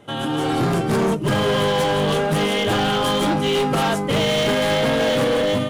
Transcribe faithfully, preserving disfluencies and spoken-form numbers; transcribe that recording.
Volverá onde bater.